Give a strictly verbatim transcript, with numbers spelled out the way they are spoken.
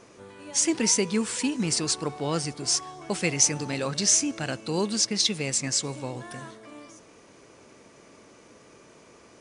Sempre seguiu firme em seus propósitos, oferecendo o melhor de si para todos que estivessem à sua volta.